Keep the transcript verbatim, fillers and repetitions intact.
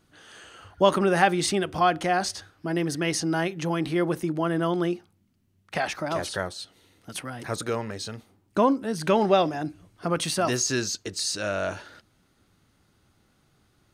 Welcome to the Have You Seen It podcast. My name is Mason Knight, joined here with the one and only Cash Kraus. Cash Kraus. That's right. How's it going, Mason? Going, it's going well, man. How about yourself? This is, it's, uh,